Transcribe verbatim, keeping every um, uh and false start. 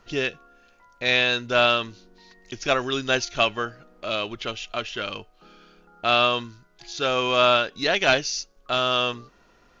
kit, and um, it's got a really nice cover, uh, which I'll, sh I'll show. Um, so uh, yeah, guys. Um,